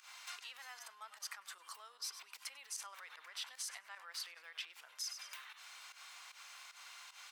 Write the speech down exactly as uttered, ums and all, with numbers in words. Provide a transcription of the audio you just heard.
Even as the month has come to a close, we continue to celebrate the richness and diversity of their achievements.